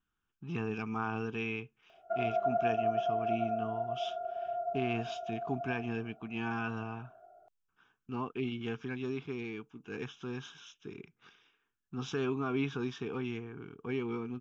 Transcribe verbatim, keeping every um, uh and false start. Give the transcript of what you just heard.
Día de la Madre, el cumpleaños de mis sobrinos, este, el cumpleaños de mi cuñada, ¿no? Y al final yo dije, puta, esto es, este, no sé, un aviso, dice, oye, oye, weón, no,